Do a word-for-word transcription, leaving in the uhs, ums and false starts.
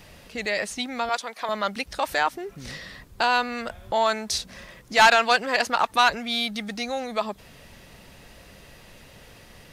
okay, der S sieben Marathon kann man mal einen Blick drauf werfen. Mhm. Ähm, und ja, dann wollten wir halt erstmal abwarten, wie die Bedingungen überhaupt